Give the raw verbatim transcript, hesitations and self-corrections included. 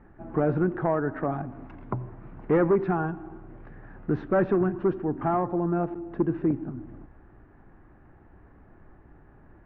President Carter tried. Every time, the special interests were powerful enough to defeat them.